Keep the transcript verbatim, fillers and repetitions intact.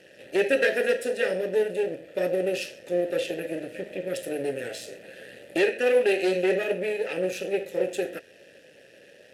এতে দেখা যাচ্ছে যে আমাদের যে উৎপাদনের সক্ষমতা সেটা কিন্তু ফিফটি পার্সেন্টে নেমে আসে। এর কারণে এই লেবার বিল আনুষঙ্গিক খরচের